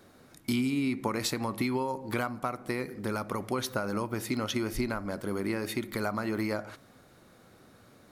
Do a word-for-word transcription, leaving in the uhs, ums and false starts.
y por ese motivo gran parte de la propuesta de los vecinos y vecinas, me atrevería a decir que la mayoría,